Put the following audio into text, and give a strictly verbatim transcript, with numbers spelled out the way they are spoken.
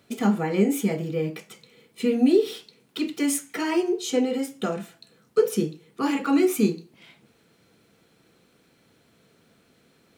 Nicht auf Valencia direkt. Für mich gibt es kein schöneres Dorf. Und Sie, woher kommen Sie?